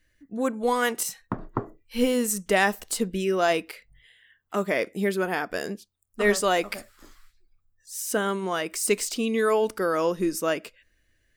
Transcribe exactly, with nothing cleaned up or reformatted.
would want his death to be like, okay, here's what happened. There's uh-huh. like okay. some like sixteen year old girl who's like